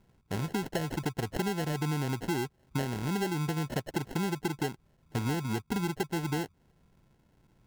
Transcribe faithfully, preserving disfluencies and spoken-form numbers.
அன்சல் ஸ்டாக்ஸுக்கு பிரச்சனை வராதுன்னு நினைச்சு நான் ஆனுவல் இன்டர்நெட் சப்ஸ்கிரிப்ஷன் எடுத்திருக்கேன். ஐயோ, அது எப்படி இருக்க போகுது?